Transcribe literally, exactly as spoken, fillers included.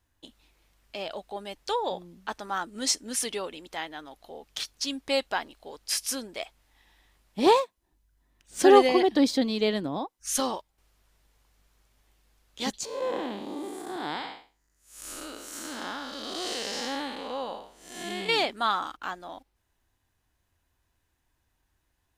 えーお米と、うん、あとまあ蒸す、蒸す料理みたいなのをこうキッチンペーパーにこう包んで、えそれを米と一緒に入れるの？そうやっでまああの